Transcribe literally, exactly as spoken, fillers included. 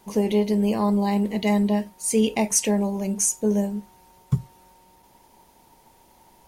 Included in the online addenda, see external links below.